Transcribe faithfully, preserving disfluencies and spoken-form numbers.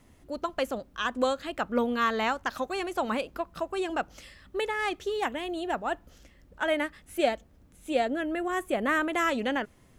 กูต้องไปส่งอาร์ตเวิร์กให้กับโรงงานแล้วแต่เขาก็ยังไม่ส่งมาให้ก็เขาก็ยังแบบไม่ได้พี่อยากได้นี้แบบว่าอะไรนะเสียเสียเงินไม่ว่าเสียหน้าไม่ได้อยู่นั่นน่ะ